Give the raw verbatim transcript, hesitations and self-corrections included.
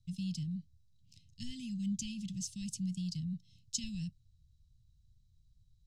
of Edom. Earlier, when David was fighting with Edom, Joab